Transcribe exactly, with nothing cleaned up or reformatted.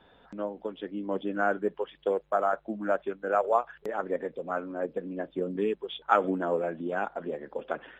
no conseguimos llenar depósitos para acumulación del agua, eh, habría que tomar una determinación de pues alguna hora al día habría que cortar.